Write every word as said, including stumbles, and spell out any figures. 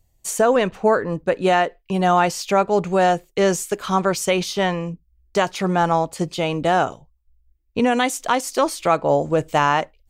so important, but yet, you know, I struggled with, is the conversation detrimental to Jane Doe? You know, and I, I still struggle with that.